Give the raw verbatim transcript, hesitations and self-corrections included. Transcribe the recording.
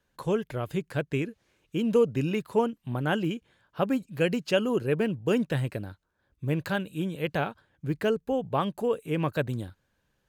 ᱠᱷᱚᱞ ᱴᱨᱟᱯᱷᱤᱠ ᱠᱷᱟᱹᱛᱤᱨ ᱤᱧ ᱫᱚ ᱫᱤᱞᱞᱤ ᱠᱷᱚᱱ ᱢᱟᱱᱟᱞᱤ ᱦᱟᱹᱵᱤᱡ ᱜᱟᱹᱰᱤ ᱪᱟᱹᱞᱩ ᱨᱮᱵᱮᱱ ᱵᱟᱹᱧ ᱛᱟᱦᱮᱸ ᱠᱟᱱᱟ, ᱢᱮᱱᱠᱷᱟᱱ ᱤᱧ ᱮᱴᱟᱜ ᱵᱤᱠᱚᱞᱯᱚ ᱵᱟᱝ ᱠᱚ ᱮᱢ ᱟᱠᱟᱫᱤᱧᱟᱹ ᱾